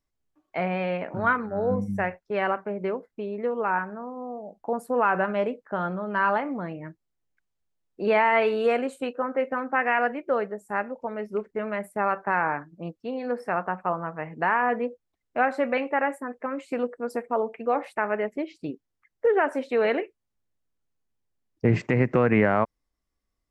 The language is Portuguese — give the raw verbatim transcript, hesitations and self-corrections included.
É uma Hum, moça que ela perdeu o filho lá no consulado americano na Alemanha. E aí eles ficam tentando pagar ela de doida, sabe? O começo do filme é se ela tá mentindo, se ela tá falando a verdade. Eu achei bem interessante, que é um estilo que você falou que gostava de assistir. Tu já assistiu ele? Exterritorial.